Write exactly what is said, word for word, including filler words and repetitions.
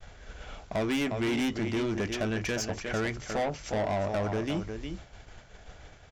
Are we ready to deal with the challenges of caring for for our elderly?